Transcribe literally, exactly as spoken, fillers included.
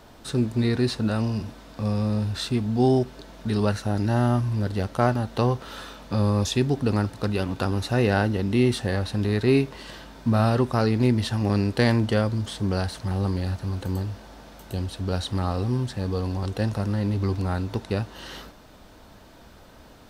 Sendiri sedang, eee, sibuk di luar sana mengerjakan atau, eee, sibuk dengan pekerjaan utama saya. Jadi saya sendiri baru kali ini bisa ngonten jam sebelas malam ya, teman-teman. Jam sebelas malam saya baru ngonten karena ini belum ngantuk ya.